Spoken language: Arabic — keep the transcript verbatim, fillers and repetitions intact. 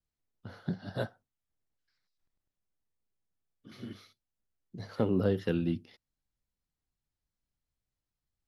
الله يخليك.